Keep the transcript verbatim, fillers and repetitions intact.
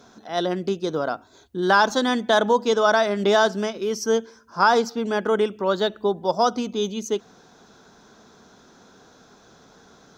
L and T के द्वारा, Larsen and turbo के द्वारा इंडियाज़ में इस high speed metro rail project को बहुत ही तेज़ी से